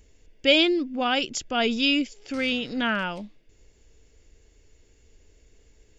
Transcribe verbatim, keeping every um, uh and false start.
Been white by you three now.